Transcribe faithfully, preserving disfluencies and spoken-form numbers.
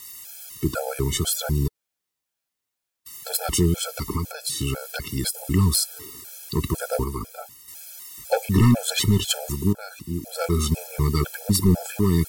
Pytała ją siostra Nina. To znaczy, że tak ma być, że taki jest mój los, odpowiadał Orwanda. O wygraniu ze śmiercią w górach i uzależnieniu od alpinizmu mówiła jak